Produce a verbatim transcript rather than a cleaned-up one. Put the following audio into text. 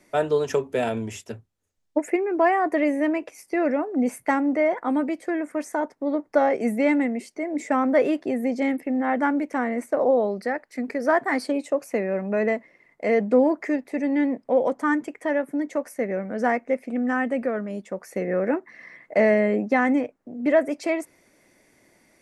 Ben de onu çok beğenmiştim. O filmi bayağıdır izlemek istiyorum listemde ama bir türlü fırsat bulup da izleyememiştim. Şu anda ilk izleyeceğim filmlerden bir tanesi o olacak. Çünkü zaten şeyi çok seviyorum. Böyle e, Doğu kültürünün o otantik tarafını çok seviyorum. Özellikle filmlerde görmeyi çok seviyorum. E, Yani biraz içerisinde